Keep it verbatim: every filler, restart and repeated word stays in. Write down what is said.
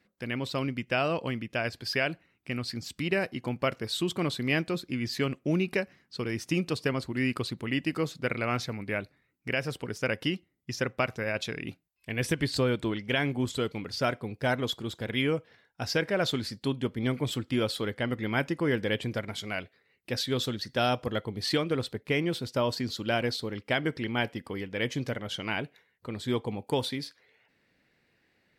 Tenemos a un invitado o invitada especial que nos inspira y comparte sus conocimientos y visión única sobre distintos temas jurídicos y políticos de relevancia mundial. Gracias por estar aquí y ser parte de H D I. En este episodio tuve el gran gusto de conversar con Carlos Cruz Carrillo acerca de la solicitud de opinión consultiva sobre cambio climático y el derecho internacional, que ha sido solicitada por la Comisión de los Pequeños Estados Insulares sobre el Cambio Climático y el Derecho Internacional, conocido como COSIS.